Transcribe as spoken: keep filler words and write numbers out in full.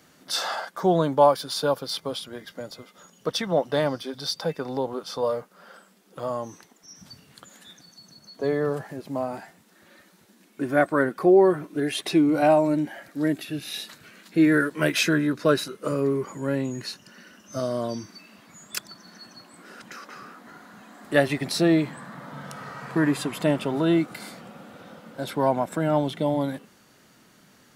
cooling box itself is supposed to be expensive, but you won't damage it. Just take it a little bit slow. Um, there is my evaporator core. There's two Allen wrenches here. Make sure you replace the O-rings. Um, as you can see, pretty substantial leak. That's where all my Freon was going.